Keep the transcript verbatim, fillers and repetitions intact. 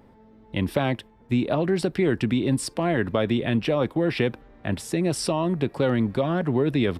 In fact, the elders appear to be inspired by the angelic worship and sing a song declaring God worthy of